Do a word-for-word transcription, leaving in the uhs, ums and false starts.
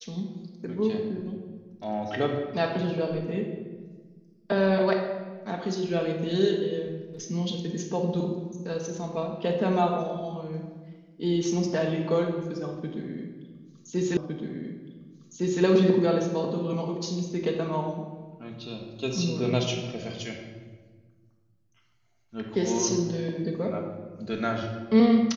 C'est beaucoup Ok. plus long. En club? Mais après, j'ai dû arrêter. Heu, ouais. Après, j'ai dû arrêter et heu, sinon j'ai fait des sports d'eau, c'était assez sympa. Catamaran, heu et sinon c'était à l'école, on faisait un peu de c'est c'est un peu de c'est c'est là où j'ai découvert les sports d'eau vraiment optimistes et catamaran. Ok. Quel style de Voilà. nage tu préfères-tu? Le Quel crawl, style de de quoi? na- de nage. Mmh.